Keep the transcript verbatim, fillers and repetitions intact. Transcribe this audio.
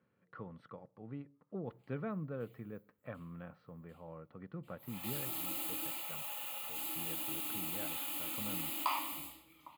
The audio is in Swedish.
kunskap. Och vi återvänder till ett ämne som vi har tagit upp här tidigare i projekten på G D P R. Välkommen!